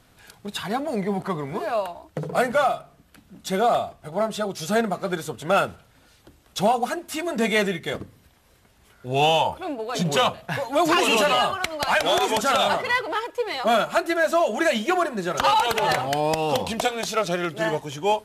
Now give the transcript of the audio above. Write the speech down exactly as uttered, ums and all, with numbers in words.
우리 자리 한번 옮겨볼까 그러면? 그래요. 아니 그러니까 제가 백보람 씨하고 주사위는 바꿔드릴 수 없지만 저하고 한 팀은 되게 해드릴게요. 와. 그럼 뭐가 진짜? 왜 우리 좋잖아. 아니 우리 좋잖아. 아, 그래 그럼 한 팀이에요. 네, 한 팀에서 우리가 이겨버리면 되잖아. 아, 그럼 김창근 씨랑 자리를 둘이 바꾸시고